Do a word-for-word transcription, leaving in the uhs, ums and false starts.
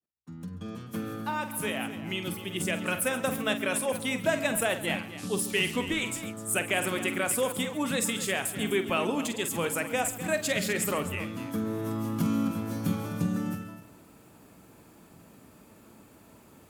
Акция! Минус пятьдесят процентов на кроссовки до конца дня. Успей купить! Заказывайте кроссовки уже сейчас, и вы получите свой заказ в кратчайшие сроки.